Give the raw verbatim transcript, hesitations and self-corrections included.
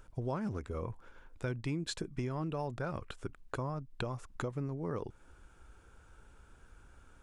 A while ago thou deemedst it beyond all doubt that God doth govern the world.